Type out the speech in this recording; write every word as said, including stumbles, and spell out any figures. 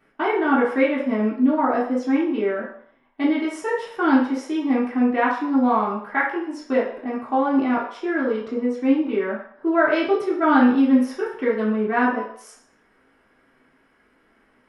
I am not afraid of him, nor of his reindeer, and it is such fun to see him come dashing along, cracking his whip and calling out cheerily to his reindeer, who are able to run even swifter than we rabbits.